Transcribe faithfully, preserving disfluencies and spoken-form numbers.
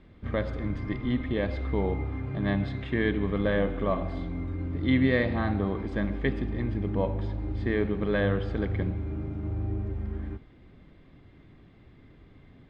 pressed into the E P S core and then secured with a layer of glass. The E V A handle is then fitted into the box, sealed with a layer of silicone.